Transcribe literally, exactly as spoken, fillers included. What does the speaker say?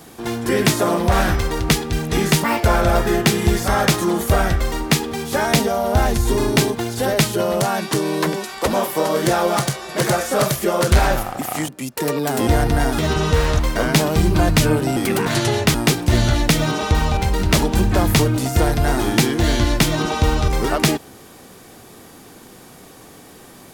Baby, some wine. This color, baby, is hard to find. Shine your eyes, so stretch your hand, oh. Come on for yawa, make us off your life. If you be telling Yana, I'm not in my journey. I go put down for designer.